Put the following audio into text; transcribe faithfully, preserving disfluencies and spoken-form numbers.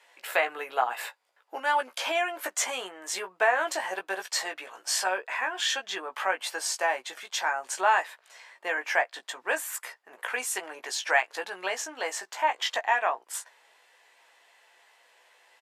family life. Well, now, in caring for teens, you're bound to hit a bit of turbulence, so how should you approach this stage of your child's life? They're attracted to risk, increasingly distracted, and less and less attached to adults.